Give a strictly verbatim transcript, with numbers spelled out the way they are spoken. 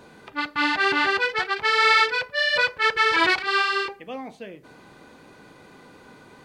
Et balancez.